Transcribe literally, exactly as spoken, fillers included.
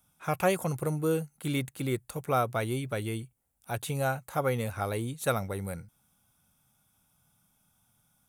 हाथाय खनफ्रोमबो गिलिद गिलिद थफ्ला बायै बायै आथिङा थाबायनो हालायि जालांबायमोन।